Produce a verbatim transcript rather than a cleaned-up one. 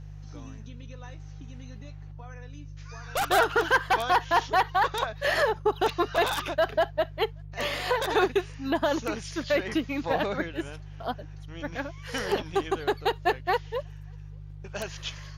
Going. He give me your life. He give me your dick. Why would I leave? Why would I leave? I was not so expecting that response, man. Me, me neither. What the fuck? That's